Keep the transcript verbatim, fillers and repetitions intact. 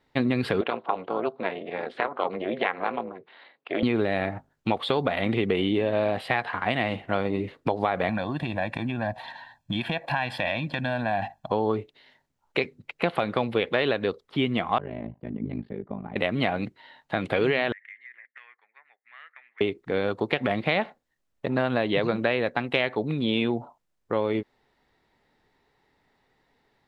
Nhân nhân sự trong phòng tôi lúc này, ờ, xáo trộn dữ dằn lắm ông ơi. Kiểu như là một số bạn thì bị, ờ, sa thải này, rồi một vài bạn nữ thì lại, kiểu như là, nghỉ phép thai sản, cho nên là ôi, cái cái phần công việc đấy là được chia nhỏ ra cho những nhân sự còn lại đảm nhận. Thành thử ra là, kiểu như là, tôi cũng có một mớ công việc, ờ, của các bạn khác, cho nên là dạo gần đây là tăng ca cũng nhiều. Rồi